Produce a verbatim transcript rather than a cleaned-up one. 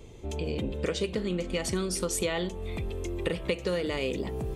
eh, proyectos de investigación social respecto de la E L A.